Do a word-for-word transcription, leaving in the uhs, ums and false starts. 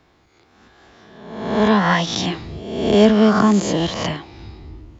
рахи первые концерты